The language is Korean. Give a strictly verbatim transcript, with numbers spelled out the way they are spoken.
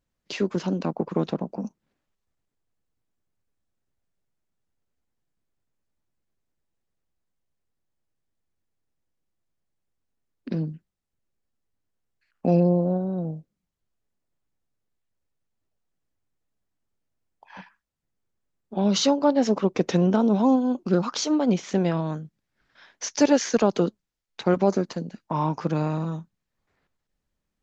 키우고 산다고 그러더라고. 응. 오, 어, 시험관에서 그렇게 된다는 확, 그 확신만 있으면 스트레스라도 덜 받을 텐데. 아, 그래.